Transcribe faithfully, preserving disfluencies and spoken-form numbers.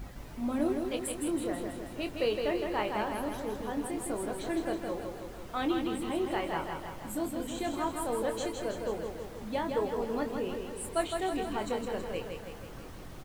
म्हणून एक्सक्लुजन हे पेटंट कायदा जो शोधांचे संरक्षण करतो आणि डिझाईन कायदा जो दृश्य भाग संरक्षित करतो या दोहोंमध्ये स्पष्ट विभाजन करते.